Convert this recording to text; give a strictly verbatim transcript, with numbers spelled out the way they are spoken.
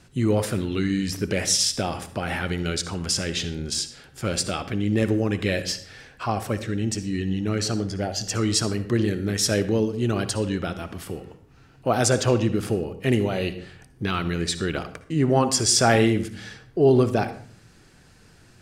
You often lose the best stuff by having those conversations first up, and you never want to get halfway through an interview and you know someone's about to tell you something brilliant and they say, well, you know, I told you about that before. Or as I told you before, anyway, now I'm really screwed up. You want to save all of that